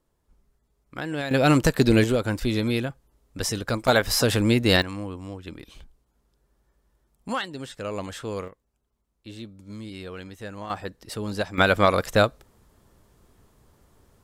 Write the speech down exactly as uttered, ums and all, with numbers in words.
مع انه يعني انا متاكد ان الاجواء كانت فيه جميله، بس اللي كان طالع في السوشيال ميديا يعني مو مو جميل. مو عندي مشكله، الله مشهور يجيب مية ولا مئتين واحد يسوون زحمه على في معرض الكتاب،